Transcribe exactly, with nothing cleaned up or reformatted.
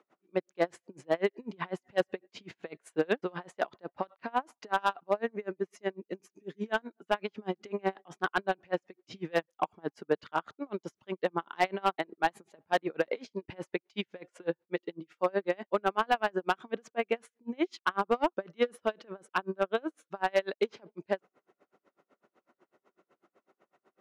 mit Gästen selten, die heißt Perspektivwechsel, so heißt ja auch der Podcast. Da wollen wir ein bisschen inspirieren, sage ich mal, Dinge aus einer anderen Perspektive auch mal zu betrachten und das bringt immer einer, meistens der Paddy oder ich, einen Perspektivwechsel mit in die Folge und normalerweise machen wir das bei Gästen nicht, aber bei dir ist heute was anderes, weil ich habe einen Perspektivwechsel